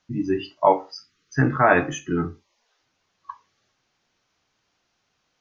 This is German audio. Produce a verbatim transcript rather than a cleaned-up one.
die Sicht aufs Zentralgestirn.